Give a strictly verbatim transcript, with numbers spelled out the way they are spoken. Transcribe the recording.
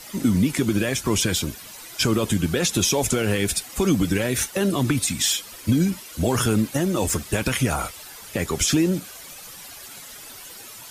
Unieke bedrijfsprocessen, zodat u de beste software heeft voor uw bedrijf en ambities. Nu, morgen en over dertig jaar. Kijk op slim